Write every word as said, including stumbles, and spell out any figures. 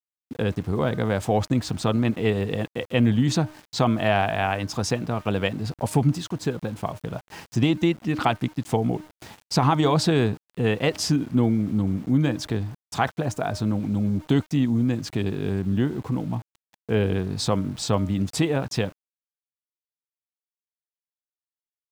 Øh, det behøver ikke at være forskning som sådan, men øh, analyser, som er, er interessante og relevante, og få dem diskuteret blandt fagfæller. Så det, det, det er et ret vigtigt formål. Så har vi også øh, altid nogle, nogle udenlandske trækplaster, altså nogle, nogle dygtige udenlandske øh, miljøøkonomer, øh, som, som vi inviterer til at